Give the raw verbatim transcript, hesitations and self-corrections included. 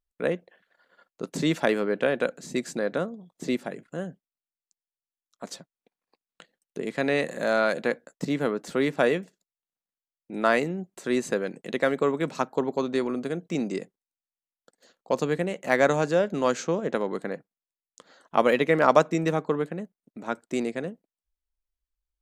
Right. তো three five হবে, এটা এটা সিক্স না, এটা থ্রি ফাইভ। হ্যাঁ আচ্ছা, তো এখানে এটা three five three five nine three seven, এটাকে আমি করবো কি ভাগ করবো কত দিয়ে বলুন তো, এখানে তিন দিয়ে। কত হবে এখানে এগারো হাজার নয়শো এটা পাবো এখানে। আবার এটাকে আমি আবার তিন দিয়ে ভাগ করবো, এখানে ভাগ তিন, এখানে